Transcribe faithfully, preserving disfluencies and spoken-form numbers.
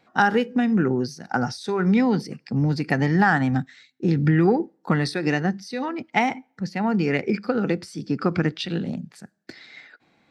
al rhythm and blues, alla soul music, musica dell'anima. Il blu, con le sue gradazioni, è, possiamo dire, il colore psichico per eccellenza.